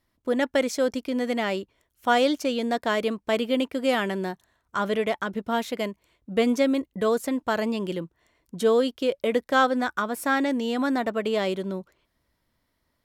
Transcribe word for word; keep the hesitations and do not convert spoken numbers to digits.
പുനഃപരിശോധിക്കുന്നതിനായി file ചെയ്യുന്ന കാര്യം പരിഗണിക്കുകയാണെന്ന് അവരുടെ അഭിഭാഷകൻ ബെഞ്ചമിൻ ഡോസൺ പറഞ്ഞെങ്കിലും, ജോയിക്ക് എടുക്കാവുന്ന അവസാന നിയമനടപടിയായിരുന്നു ഇത്.